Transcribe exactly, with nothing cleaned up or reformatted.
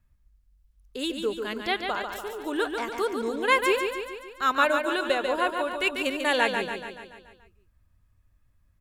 এই দোকানটার বাথরুমগুলো এত নোংরা যে আমার ওগুলো ব্যবহার করতে ঘেন্না লাগে।